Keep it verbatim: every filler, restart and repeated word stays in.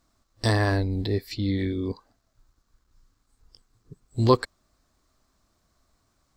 And if you look